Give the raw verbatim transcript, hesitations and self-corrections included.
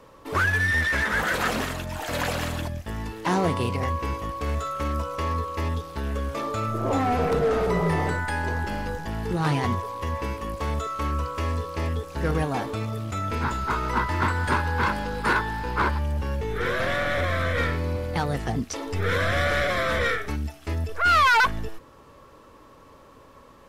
Alligator. Lion. Gorilla. Elephant.